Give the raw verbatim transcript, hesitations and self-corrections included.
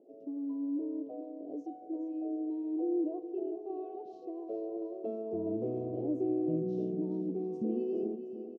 There's a blind man looking for a shelter. There's a rich man sleeping.